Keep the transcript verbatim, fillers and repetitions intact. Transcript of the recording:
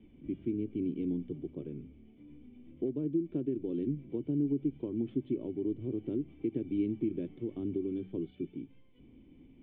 ব্রিফিংয়ে তিনি এ মন্তব্য করেন। ওবায়দুল কাদের বলেন, গতানুগতিক কর্মসূচি অবরোধ হরতাল এটা বিএনপির ব্যর্থ আন্দোলনের ফলশ্রুতি।